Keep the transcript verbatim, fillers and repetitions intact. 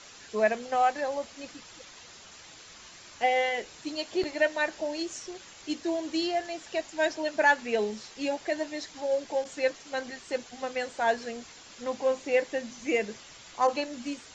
eu era menor, ela tinha que, uh, tinha que ir gramar com isso e tu um dia nem sequer te vais lembrar deles. E eu cada vez que vou a um concerto mando-lhe sempre uma mensagem no concerto a dizer: alguém me disse